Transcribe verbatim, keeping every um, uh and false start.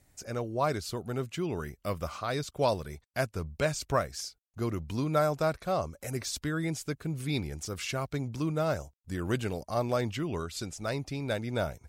and a wide assortment of jewelry of the highest quality at the best price. Go to Blue Nile dot com and experience the convenience of shopping Blue Nile, the original online jeweler since nineteen ninety-nine.